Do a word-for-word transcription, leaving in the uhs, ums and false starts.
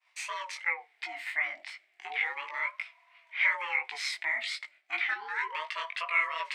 Seeds are different in how they look, how they are dispersed, and how long they take to grow into.